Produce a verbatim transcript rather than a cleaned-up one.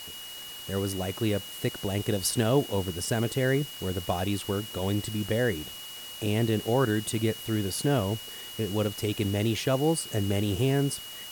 There was likely a thick blanket of snow over the cemetery where the bodies were going to be buried. And in order to get through the snow, it would have taken many shovels and many hands